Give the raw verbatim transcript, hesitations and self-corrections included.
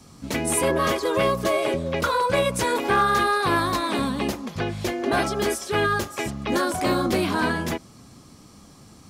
Seems like the real thing, only to find much mistrust, love's gone behind.